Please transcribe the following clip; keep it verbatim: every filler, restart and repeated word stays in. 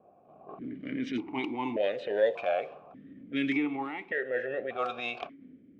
And this is zero point one one, so we're okay. And then to get a more accurate measurement, we go to the